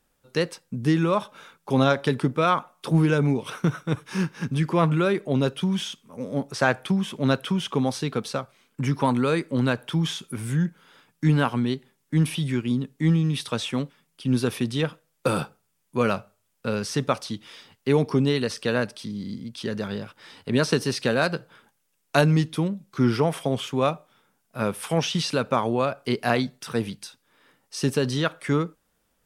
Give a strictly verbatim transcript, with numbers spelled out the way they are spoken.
tête dès lors qu'on a quelque part trouvé l'amour. Du coin de l'œil, on a tous, on, ça a tous, on a tous commencé comme ça. Du coin de l'œil, on a tous vu une armée, une figurine, une illustration qui nous a fait dire euh, voilà, euh, c'est parti. Et on connaît l'escalade qui, qui y a derrière. Eh bien, cette escalade, admettons que Jean-François euh, franchisse la paroi et aille très vite. C'est-à-dire que